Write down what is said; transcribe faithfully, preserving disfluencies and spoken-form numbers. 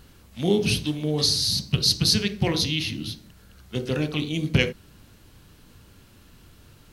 moves to more sp specific policy issues that directly impact